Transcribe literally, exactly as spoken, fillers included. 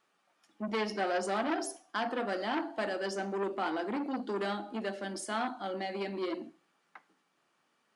Des d'aleshores ha treballat per a desenvolupar l'agricultura i defensar el medi ambient.